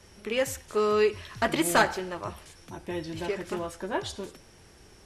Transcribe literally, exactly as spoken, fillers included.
Блеск отрицательного. Вот. Опять же, эффекта. Да, хотела сказать, что